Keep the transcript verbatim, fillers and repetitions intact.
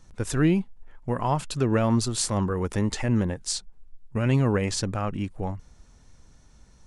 The three were off to the realms of slumber within ten minutes, running a race about equal.